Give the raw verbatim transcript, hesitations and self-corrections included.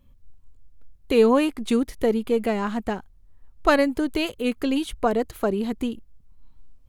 તેઓ એક જૂથ તરીકે ગયા હતા પરંતુ તે એકલી જ પરત ફરી હતી.